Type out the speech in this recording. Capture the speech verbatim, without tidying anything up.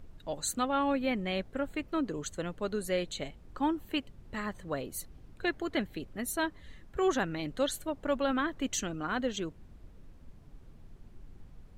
Osnovao je neprofitno društveno poduzeće Confit Pathways, koje putem fitnessa pruža mentorstvo problematičnoj mladeži u